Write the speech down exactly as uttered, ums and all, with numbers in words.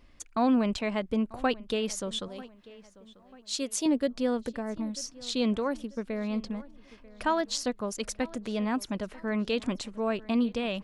own winter had been quite gay socially. She had seen a good deal of the Gardners. She and Dorothy were very intimate. College circles expected the announcement of her engagement to Roy any day.